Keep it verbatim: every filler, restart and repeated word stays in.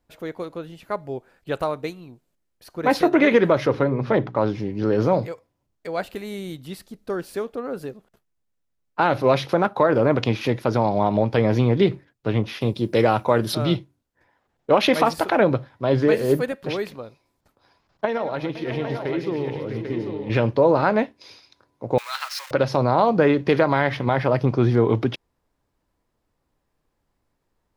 que foi quando a gente acabou. Já tava bem escurecendo. Mas foi por que ele baixou? Foi, não foi por causa de, de lesão? Eu, eu acho que ele disse que torceu o tornozelo. Ah, eu acho que foi na corda, lembra que a gente tinha que fazer uma, uma montanhazinha ali? A gente tinha que pegar a corda e subir? Ah. Eu achei mas fácil isso, pra caramba. Mas, mas ele, isso foi depois, que... mano. Aí não, a gente, a gente fez o... A gente jantou lá, né? Com a ração operacional, daí teve a marcha, marcha lá que inclusive eu... eu...